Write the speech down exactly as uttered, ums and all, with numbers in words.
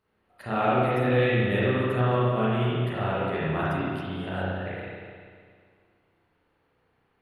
ކާރުގެ ތެރެއިން ނެރުނުކަމަށް ވަނީ ކާރުގެ މަތި ކީހާލައިގެން